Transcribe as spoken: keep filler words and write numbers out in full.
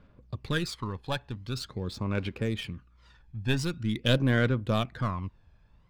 a place for reflective discourse on education. Visit the ed narrative dot com.